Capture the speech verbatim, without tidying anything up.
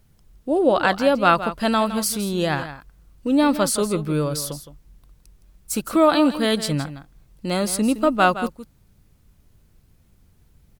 Wowɔ adeɛ baako pɛ na wohwɛ so yie a, wonya mfaso bebree wɔ so. Tikoro nkɔ agyina, nanso nipa baako